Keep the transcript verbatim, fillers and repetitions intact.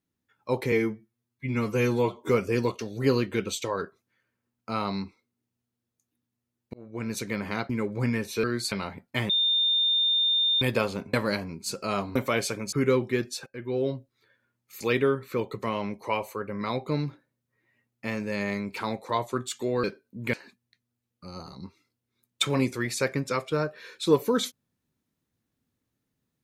okay, you know, they look good. They looked really good to start. Um, when is it going to happen? You know, when it's going to end. And it doesn't. Never ends. Um, twenty-five seconds. Caputo gets a goal. Later, Phil from Crawford and Malcolm. And then Cal Crawford scored um, twenty-three seconds after that. So the first